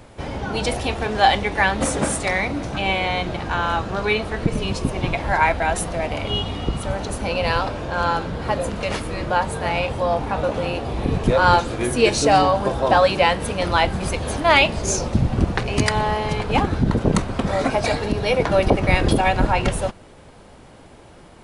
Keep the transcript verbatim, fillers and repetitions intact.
We just came from the Underground Cistern, and uh, we're waiting for Christine. She's going to get her eyebrows threaded. So we're just hanging out. Um, had some good food last night. We'll probably um, see a show with belly dancing and live music tonight. And yeah, we'll catch up with you later going to the Grand Bazaar and the Hagia Sophia.